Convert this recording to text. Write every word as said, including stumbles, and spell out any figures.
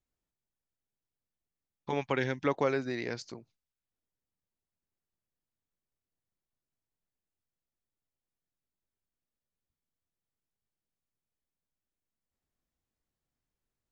Como por ejemplo, ¿cuáles dirías tú?